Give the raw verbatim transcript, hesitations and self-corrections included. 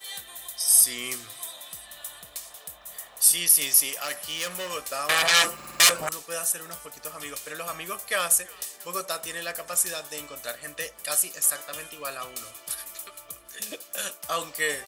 Sí. Sí, sí, sí. Aquí en Bogotá uno puede hacer unos poquitos amigos, pero los amigos que hace, Bogotá tiene la capacidad de encontrar gente casi exactamente igual a uno. Aunque